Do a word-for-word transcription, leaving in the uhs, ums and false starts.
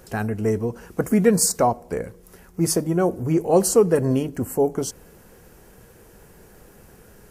standard label, but we didn't stop there. We said, you know, we also then need to focus